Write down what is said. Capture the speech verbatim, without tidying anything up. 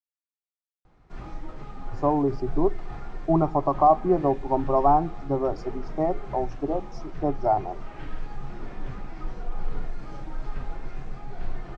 Sol·licitud: una fotocòpia del comprovant d'haver satisfet els drets d'examen.